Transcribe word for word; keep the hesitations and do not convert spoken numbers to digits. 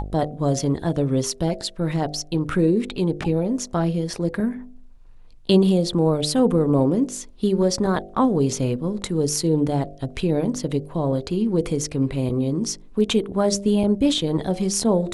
but was in other respects perhaps improved in appearance by his liquor. In his more sober moments, he was not always able to assume that appearance of equality with his companions which it was the ambition of his soul